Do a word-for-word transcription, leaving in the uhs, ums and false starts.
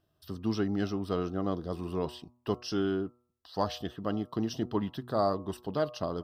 w dużej mierze uzależniona od gazu z Rosji. To czy właśnie chyba niekoniecznie polityka gospodarcza, ale